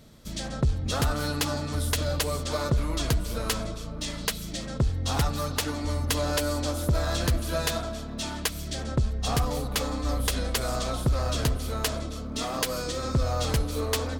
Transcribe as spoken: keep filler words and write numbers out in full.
나는 너무 스텝업과 두림사 I'm not human but I'm a star림사 아우 경남시 가라 star림사 나 왜 기다려줘